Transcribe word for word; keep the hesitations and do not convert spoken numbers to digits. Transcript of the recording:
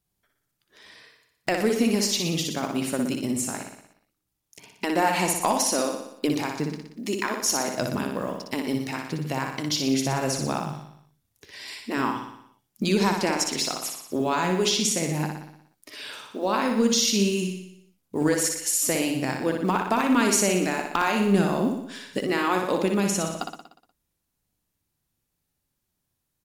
Everything has changed about me from the inside. And that has also impacted the outside of my world and impacted that and changed that as well. Now, you have to ask yourself, why would she say that? Why would she risk saying that? When, my, by my saying that, I know that now I've opened myself up